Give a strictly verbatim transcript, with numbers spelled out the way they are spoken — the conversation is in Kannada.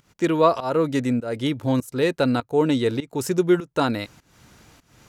ಆರೋಗ್ಯದಿಂದಾಗಿ ಭೋಂಸ್ಲೆ ತನ್ನ ಕೋಣೆಯಲ್ಲಿ ಕುಸಿದು ಬೀಳುತ್ತಾನೆ.